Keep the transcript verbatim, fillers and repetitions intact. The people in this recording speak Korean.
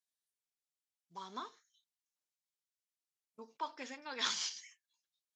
만화? 욕밖에 생각이 안 나.